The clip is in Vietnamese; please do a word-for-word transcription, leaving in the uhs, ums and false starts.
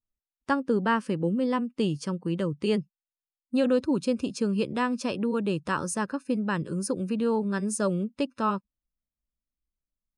tăng từ ba phẩy bốn mươi lăm tỷ trong quý đầu tiên. Nhiều đối thủ trên thị trường hiện đang chạy đua để tạo ra các phiên bản ứng dụng video ngắn giống TikTok.